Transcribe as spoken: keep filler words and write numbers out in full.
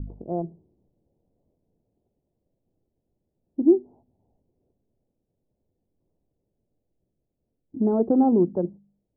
سؤال. Não, eu tô na luta.